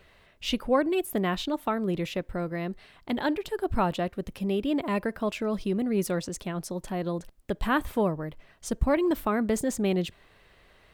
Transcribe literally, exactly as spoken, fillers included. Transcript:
She coordinates the National Farm Leadership Program and undertook a project with the Canadian Agricultural Human Resources Council titled The Path Forward, Supporting the Farm Business Management.